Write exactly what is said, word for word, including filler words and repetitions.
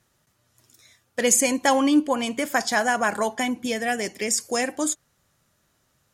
Presenta una imponente fachada barroca en piedra de tres cuerpos, con bóveda de cañón.